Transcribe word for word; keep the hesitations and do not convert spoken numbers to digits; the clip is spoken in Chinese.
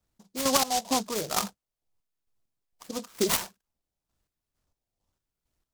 因为外卖太贵了，吃不起。